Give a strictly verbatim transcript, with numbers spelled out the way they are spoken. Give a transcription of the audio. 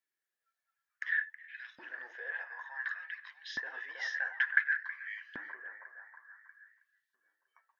La route nouvelle rendra de grands services à toute la commune.